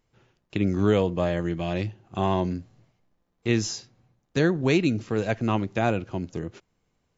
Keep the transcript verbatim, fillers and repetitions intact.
getting grilled by everybody, um, is they're waiting for the economic data to come through.